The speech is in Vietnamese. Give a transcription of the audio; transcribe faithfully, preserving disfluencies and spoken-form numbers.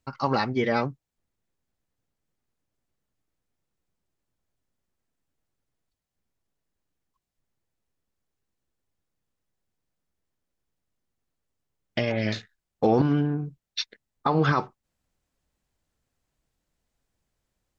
Ông làm gì đâu? À, ủa, ông học